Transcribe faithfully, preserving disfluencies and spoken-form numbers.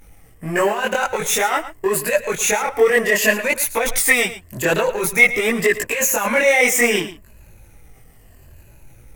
ਨੋਆ ਦਾ ਉਤਸ਼ਾਹ ਉਸਦੇ ਉਤਸ਼ਾਹਪੂਰਨ ਜਸ਼ਨ ਵਿੱਚ ਸਪਸ਼ਟ ਸੀ ਜਦੋਂ ਉਸਦੀ ਟੀਮ ਜਿੱਤ ਕੇ ਸਾਹਮਣੇ ਆਈ ਸੀ।